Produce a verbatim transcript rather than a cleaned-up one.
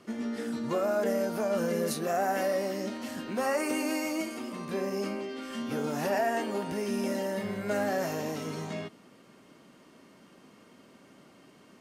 Whatever is like, maybe your hand will be in mine.